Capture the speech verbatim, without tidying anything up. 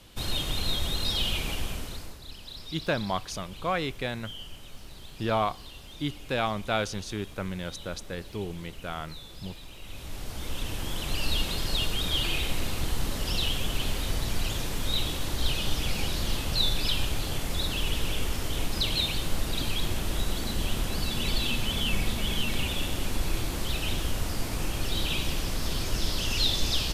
Itse maksan kaiken ja itseä on täysin syyttäminen, jos tästä ei tuu mitään. Mut